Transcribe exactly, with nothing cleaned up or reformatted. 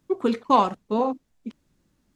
Comunque il corpo